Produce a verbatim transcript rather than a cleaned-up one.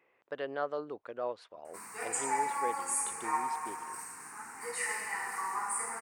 but another look at Oswald, and he was ready to do his bidding.